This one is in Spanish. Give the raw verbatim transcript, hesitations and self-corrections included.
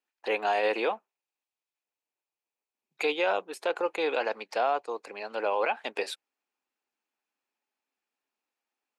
tren aéreo, que ya está creo que a la mitad o terminando la obra, empezó.